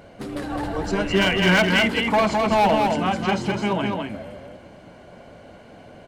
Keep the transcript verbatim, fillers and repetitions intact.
What's that? Yeah, you have to eat the crust and all. It's not just the filling.